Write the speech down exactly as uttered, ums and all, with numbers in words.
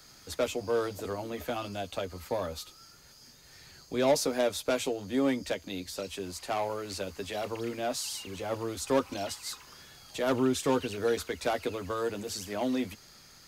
special birds that are only found in that type of forest. We also have special viewing techniques, such as towers at the jabiru nests, the jabiru stork nests. Jabiru stork is a very spectacular bird, and this is the only